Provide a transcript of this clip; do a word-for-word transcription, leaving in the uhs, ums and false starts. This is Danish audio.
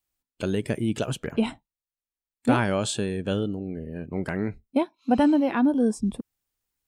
der ligger i Glamsbjerg. Ja. Der ja. har jeg også øh, været nogle, øh, nogle gange. Ja, hvordan er det anderledes end